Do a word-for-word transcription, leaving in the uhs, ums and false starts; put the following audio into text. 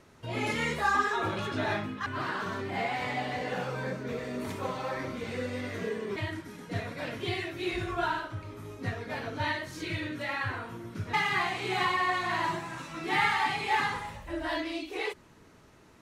It is on Winterback. I'll head over blues for you. And never gonna give you up, never gonna let you down. Yeah, yeah, yeah, yeah, and let me kiss.